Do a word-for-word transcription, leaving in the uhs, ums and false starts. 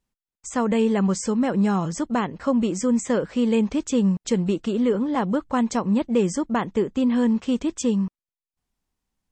Sau đây là một số mẹo nhỏ giúp bạn không bị run sợ khi lên thuyết trình. Chuẩn bị kỹ lưỡng là bước quan trọng nhất để giúp bạn tự tin hơn khi thuyết trình.